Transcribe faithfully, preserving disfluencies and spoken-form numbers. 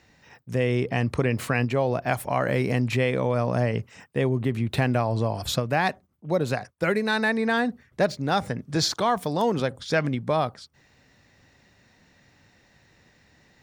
they and put in Franjola, F R A N J O L A, they will give you ten dollars off. So that, what is that, thirty-nine ninety-nine? That's nothing. This scarf alone is like seventy bucks.